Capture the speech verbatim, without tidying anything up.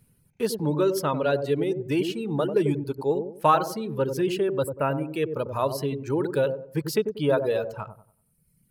इस मुगल साम्राज्य में देशी मल्लयुद्ध को फ़ारसी वरज़ेश ए बस्तानी के प्रभाव से जोड़कर विकसित किया गया था।